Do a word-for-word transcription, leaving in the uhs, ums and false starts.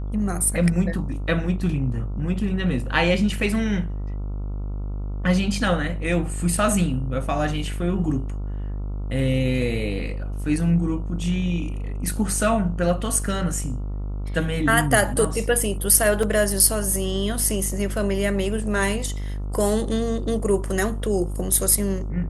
Que massa, É cara. muito, é muito linda, muito linda mesmo. Aí a gente fez um. A gente não, né? Eu fui sozinho. Eu falo a gente foi o grupo. É, fez um grupo de excursão pela Toscana, assim. Que também é Ah, tá. lindo. Tu, tipo Nossa. assim, tu saiu do Brasil sozinho, sim, sem família e amigos, mas com um, um grupo, né? Um tour, como se fosse um.